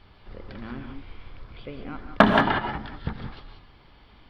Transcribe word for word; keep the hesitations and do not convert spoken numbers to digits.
But you know, clean it up.